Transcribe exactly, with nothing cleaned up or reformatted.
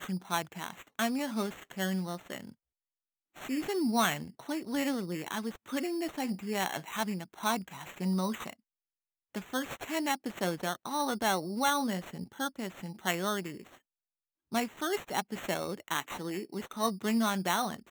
Action Podcast. I'm your host, Karen Wilson. Season one, quite literally, I was putting this idea of having a podcast in motion. The first ten episodes are all about wellness and purpose and priorities. My first episode, actually, was called Bring On Balance.